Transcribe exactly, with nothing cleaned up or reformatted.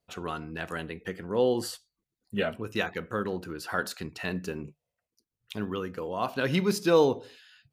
to run never-ending pick and rolls yeah. with Jakob Poeltl to his heart's content and and really go off. Now, he was still